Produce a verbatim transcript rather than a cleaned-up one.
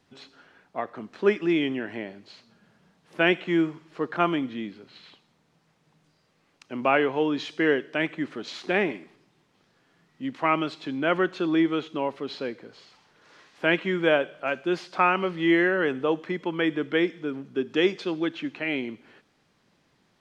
are completely in your hands. Thank you for coming, Jesus. And by your Holy Spirit, thank you for staying. You promised to never to leave us nor forsake us. Thank you that at this time of year, and though people may debate the, the dates of which you came,